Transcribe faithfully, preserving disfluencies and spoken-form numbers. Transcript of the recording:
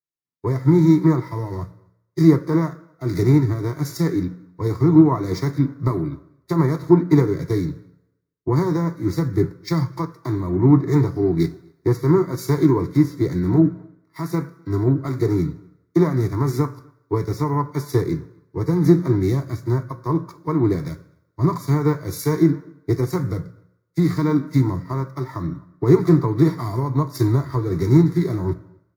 ويحميه من الحرارة، إذ يبتلع الجنين هذا السائل ويخرجه على شكل بول كما يدخل إلى الرئتين، وهذا يسبب شهقة المولود عند خروجه. يستمر السائل والكيس في النمو حسب نمو الجنين إلى أن يتمزق ويتسرب السائل وتنزل المياه أثناء الطلق والولادة، ونقص هذا السائل يتسبب في خلل في مرحلة الحمل. ويمكن توضيح أعراض نقص الماء حول الجنين في العنق.